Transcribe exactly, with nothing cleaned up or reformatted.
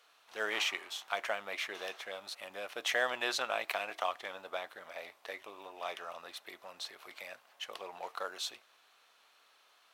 their issues. I try and make sure that trims, and if a chairman isn't, I kind of talk to him in the back room, hey, take it a little lighter on these people and see if we can't show a little more courtesy.